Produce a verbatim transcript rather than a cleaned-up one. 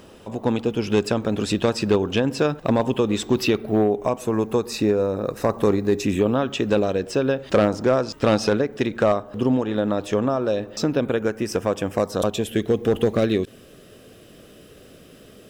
Am avut Comitetul Județean pentru Situații de Urgență, am avut o discuție cu absolut toți factorii decizionali, cei de la rețele, Transgaz, Transelectrica, drumurile naționale. Suntem pregătiți să facem față acestui cod portocaliu.